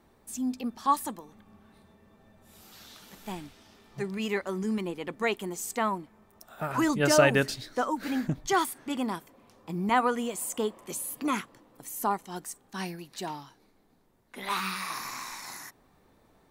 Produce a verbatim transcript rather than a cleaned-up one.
seemed impossible. But then, the reader illuminated a break in the stone. Ah, Quill yes, dove, I did. The opening just big enough, and narrowly escaped the snap of Sarfog's fiery jaw.